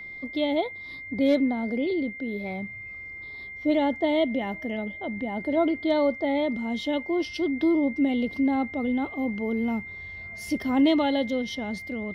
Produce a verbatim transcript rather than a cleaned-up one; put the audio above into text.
क्या है, देवनागरी लिपि है। फिर आता है व्याकरण। अब व्याकरण क्या होता है, भाषा को शुद्ध रूप में लिखना, पढ़ना और बोलना सिखाने वाला जो शास्त्र होता है